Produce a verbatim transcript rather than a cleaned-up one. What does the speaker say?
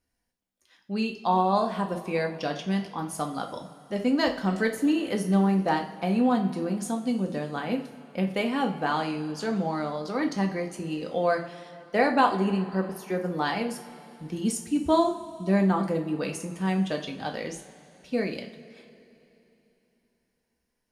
We all have a fear of judgment on some level. The thing that comforts me is knowing that anyone doing something with their life, if they have values or morals or integrity, or they're about leading purpose driven lives, these people, they're not going to be wasting time judging others, period.